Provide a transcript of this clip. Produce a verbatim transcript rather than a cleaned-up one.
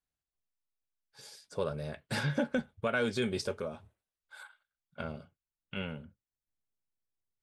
そうだね。笑う準備しとくわ。うん。うん。